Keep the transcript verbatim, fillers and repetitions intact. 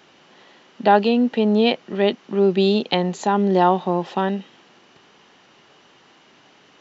Daging Penyet Red Ruby and SAM Lau Hor Fun